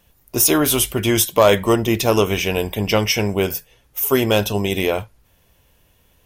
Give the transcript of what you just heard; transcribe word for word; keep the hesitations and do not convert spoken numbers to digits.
The series was produced by Grundy Television in conjunction with Fremantle Media.